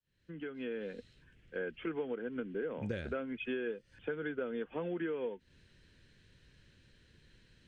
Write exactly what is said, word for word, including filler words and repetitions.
경에 출범을 했는데요. 네. 그 당시에 새누리당의 황우력